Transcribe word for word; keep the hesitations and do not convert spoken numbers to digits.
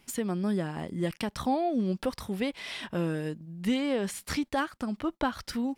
C'est maintenant il y a, il y a quatre ans où on peut retrouver euh, des street art un peu partout.